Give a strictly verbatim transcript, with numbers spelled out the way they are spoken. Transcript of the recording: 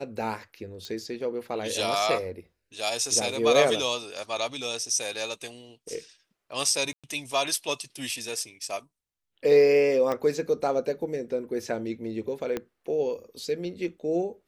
Dark, não sei se você já ouviu falar, é uma Já, série. já essa Já série é viu ela? maravilhosa. É maravilhosa essa série. Ela tem um. É, É uma série que tem vários plot twists assim, sabe? é uma coisa que eu tava até comentando com esse amigo que me indicou, eu falei, pô, você me indicou